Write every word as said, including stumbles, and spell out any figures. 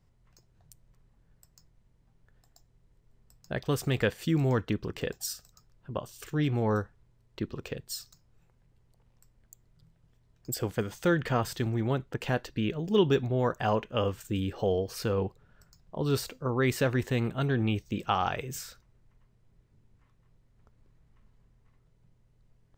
In fact, let's make a few more duplicates. How about three more duplicates? And so for the third costume, we want the cat to be a little bit more out of the hole, so I'll just erase everything underneath the eyes.